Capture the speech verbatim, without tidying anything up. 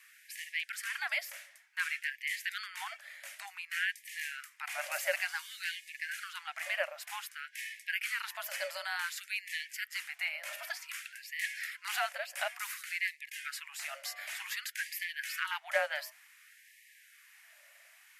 servei per saber-ne més. De veritat, eh? Estem en un món dominat eh, per les recerques de Google, per quedar-nos amb la primera resposta, per aquelles respostes que ens dona sovint el ChatGPT, respostes simples, eh? Nosaltres aprofundirem per trobar solucions, solucions pensades, elaborades,